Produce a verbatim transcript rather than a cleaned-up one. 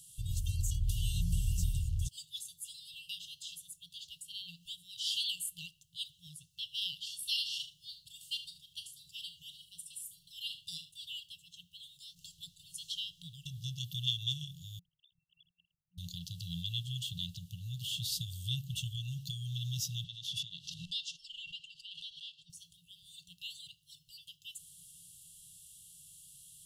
Și să vin cu ceva nou ca oamenii mei să n-aibă de suferit.